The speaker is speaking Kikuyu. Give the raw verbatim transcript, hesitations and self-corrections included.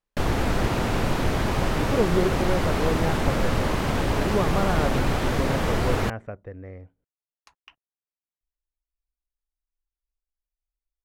Cukuru ũrĩkũ wetagwo Nyasa tene? Narua marathi nĩguo wetagwo Nyasa tene.